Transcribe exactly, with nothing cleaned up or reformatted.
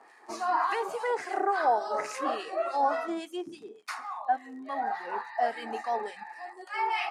Beth yw eich rôl chi o ddydd i ddydd ym mywyd yr unigolyn?